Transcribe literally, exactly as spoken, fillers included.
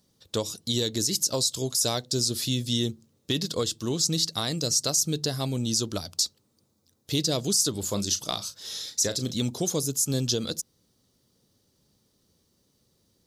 Doch ihr Gesichtsausdruck sagte so viel wie: Bildet euch bloß nicht ein, dass das mit der Harmonie so bleibt. Peter wusste, wovon sie sprach. Sie hatte mit ihrem Co-Vorsitzenden Cem Özdemir